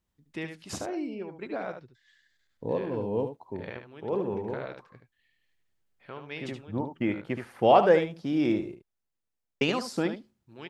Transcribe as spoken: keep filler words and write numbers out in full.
teve que sair, obrigado. Ô, É, louco. é muito Ô, louco. complicado, cara. Realmente Que, é muito nu- que, que complicado. foda, hein? Que tenso, hein? Muito